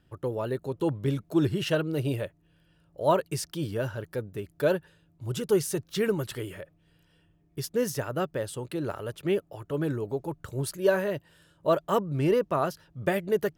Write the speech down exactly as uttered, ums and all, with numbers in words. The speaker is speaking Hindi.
ऑटो वाले को तो बिलकुल ही शर्म नहीं है और इसकी यह हरकत देखकर मुझे तो इससे चिढ़ मच गई है। इसने ज़्यादा पैसों के लालच में ऑटो में लोगों को ठूंस लिया है और अब मेरे पास बैठने तक